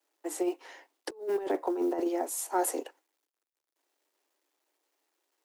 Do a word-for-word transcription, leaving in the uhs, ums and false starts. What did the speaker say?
tú me recomendarías hacer?